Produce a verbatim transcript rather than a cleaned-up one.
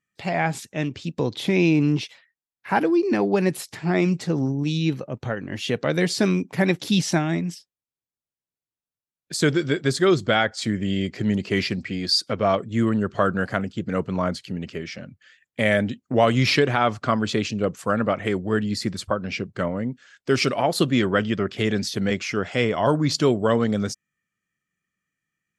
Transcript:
pass and people change, how do we know when it's time to leave a partnership? Are there some kind of key signs? So th- th- this goes back to the communication piece about you and your partner kind of keeping open lines of communication. And while you should have conversations up front about, hey, where do you see this partnership going? There should also be a regular cadence to make sure, hey, are we still rowing in the